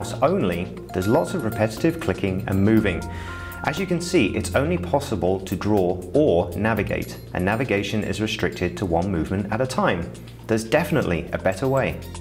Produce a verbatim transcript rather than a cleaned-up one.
only, there's lots of repetitive clicking and moving. As you can see, it's only possible to draw or navigate, and navigation is restricted to one movement at a time. There's definitely a better way.